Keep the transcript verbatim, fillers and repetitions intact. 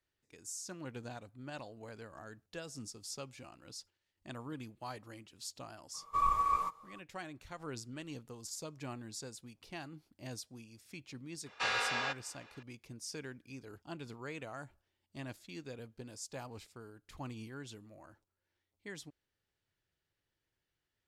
is similar to that of metal, where there are dozens of subgenres and a really wide range of styles. We're going to try and cover as many of those subgenres as we can as we feature music by some artists that could be considered either under the radar and a few that have been established for twenty years or more. Here's